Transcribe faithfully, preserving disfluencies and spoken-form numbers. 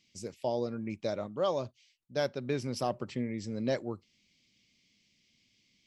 that fall underneath that umbrella, that the business opportunities and the network